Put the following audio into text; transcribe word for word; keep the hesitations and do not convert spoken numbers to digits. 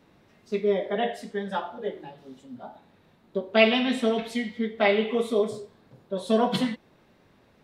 Correct sequence आपको देखना है क्वेश्चन का। तो पहले में सोरोप्सिड, फिर पैलिकोसोर्स। तो सोरोप्सिड